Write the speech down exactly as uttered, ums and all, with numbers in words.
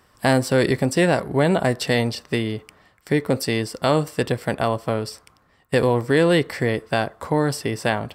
And so you can see that when I change the frequencies of the different L F Os, it will really create that chorusy sound.